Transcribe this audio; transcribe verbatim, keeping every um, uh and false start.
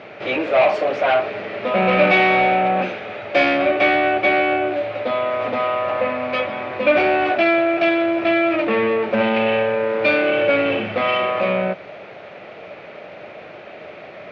tiếng gió xôn xao.